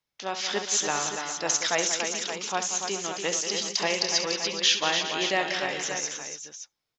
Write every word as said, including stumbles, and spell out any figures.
Dwa-Fritzlar. Das Kreisgebiet umfasst den nordwestlichen Teil des heutigen Schwalm-Eder-Kreises.